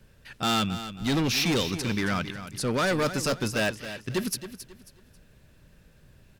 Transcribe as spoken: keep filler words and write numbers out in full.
um, your little shield that's going to be around you. So why I brought this up is that the difference